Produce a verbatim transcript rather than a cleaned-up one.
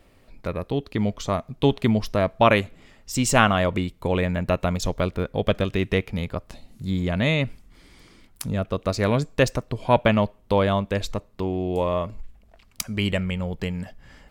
tätä tutkimusta ja pari sisäänajoviikkoa oli ennen tätä, missä opeteltiin tekniikat jne. Ja tota, siellä on sitten testattu hapenottoa ja on testattu uh, viiden minuutin